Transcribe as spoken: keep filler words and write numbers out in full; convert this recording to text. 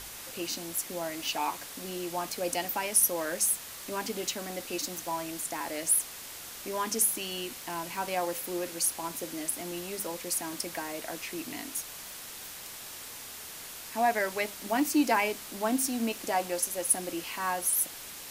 patients who are in shock. We want to identify a source. We want to determine the patient's volume status. We want to see um, how they are with fluid responsiveness, and we use ultrasound to guide our treatment. However, with once you diet, once you make the diagnosis that somebody has